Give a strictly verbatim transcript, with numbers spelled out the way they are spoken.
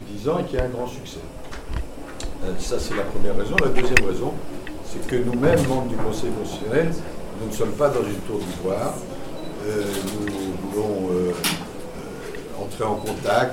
dix ans et qui a un grand succès. Euh, ça, c'est la première raison. La deuxième raison, c'est que nous-mêmes, membres du Conseil constitutionnel, nous ne sommes pas dans une tour d'ivoire. Euh, nous voulons euh, entrer en contact